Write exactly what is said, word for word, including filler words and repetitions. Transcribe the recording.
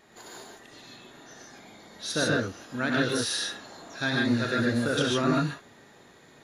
So, Radulus having, having a first run.